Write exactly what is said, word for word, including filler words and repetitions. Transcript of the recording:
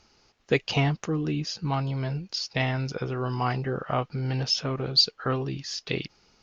The Camp Release Monument stands as a reminder of Minnesota's early state.